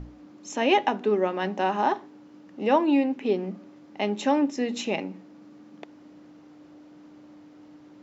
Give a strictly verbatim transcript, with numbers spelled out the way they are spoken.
Syed Abdulrahman Taha, Leong Yoon Pin and Chong Tze Chien.